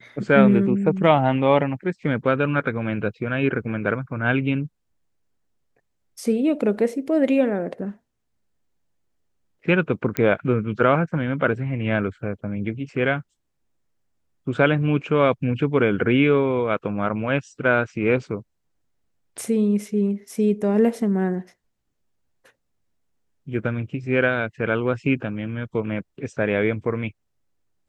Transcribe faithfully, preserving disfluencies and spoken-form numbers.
O sea, donde tú estás Mm, trabajando ahora, ¿no crees que me puedas dar una recomendación ahí, recomendarme con alguien? sí, yo creo que sí podría, la verdad. Cierto, porque a- donde tú trabajas también me parece genial. O sea, también yo quisiera, tú sales mucho, a- mucho por el río a tomar muestras y eso. Sí, sí, sí, todas las semanas. Yo también quisiera hacer algo así, también me, pues, me estaría bien por mí.